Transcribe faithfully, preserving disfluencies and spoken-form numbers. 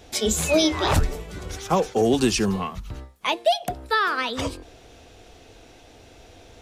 She's sleeping. How old is your mom? I think five.